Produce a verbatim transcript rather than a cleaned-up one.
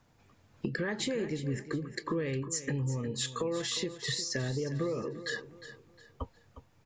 He graduated with good grades and won scholarship to study abroad.